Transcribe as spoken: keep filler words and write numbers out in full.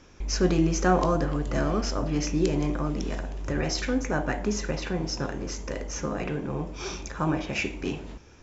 So they list down all the hotels obviously, and then all the uh, the restaurants lah, but this restaurant is not listed, so I don't know how much I should pay.